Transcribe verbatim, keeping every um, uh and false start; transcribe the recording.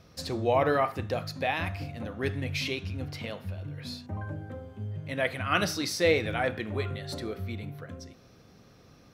to water off the duck's back and the rhythmic shaking of tail feathers. And I can honestly say that I've been witness to a feeding frenzy.